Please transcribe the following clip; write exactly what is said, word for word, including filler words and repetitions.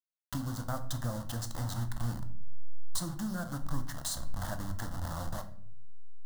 He was about to go just as you came. So do not reproach yourself for having driven her away.